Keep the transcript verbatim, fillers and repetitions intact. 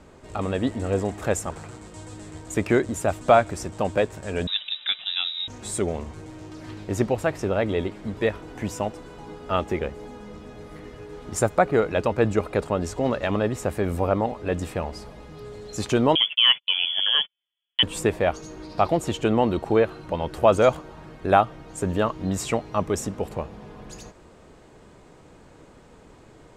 À mon avis, une raison très simple. C'est qu'ils ne savent pas que cette tempête, elle a une seconde. Et c'est pour ça que cette règle, elle est hyper puissante à intégrer. Ils ne savent pas que la tempête dure quatre-vingt-dix secondes et à mon avis, ça fait vraiment la différence. Si je te demande, tu sais faire. Par contre, si je te demande de courir pendant trois heures, là, ça devient mission impossible pour toi.